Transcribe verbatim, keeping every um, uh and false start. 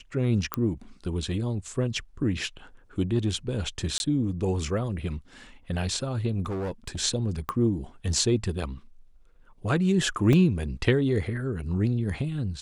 strange group, there was a young French priest who did his best to soothe those round him, and I saw him go up to some of the crew and say to them, "Why do you scream and tear your hair and wring your hands?